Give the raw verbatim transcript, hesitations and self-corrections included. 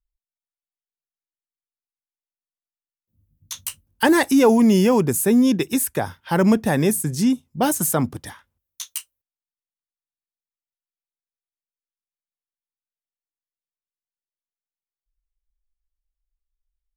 Ana iya wuni yau da sanyi da iska har mutane su ji ba su son fita.